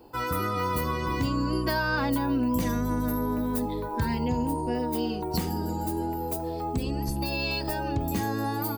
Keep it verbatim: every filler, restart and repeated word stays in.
നിന്ദാനം ഞാൻ അനുഭവിച്ചു, നിൻ സ്നേഹം ഞാൻ